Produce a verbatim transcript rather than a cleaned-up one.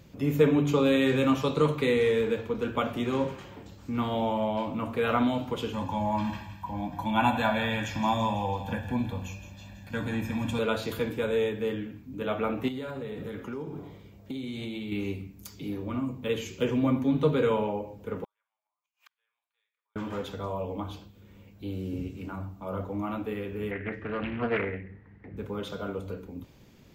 Dice mucho de, de nosotros que después del partido no, nos quedáramos pues eso, con, con, con ganas de haber sumado tres puntos. Creo que dice mucho de la exigencia de, de, de la plantilla, de, del club y, y bueno, es, es un buen punto, pero, pero podemos haber sacado algo más. Y, y nada, ahora con ganas de, de, de este domingo de, de poder sacar los tres puntos.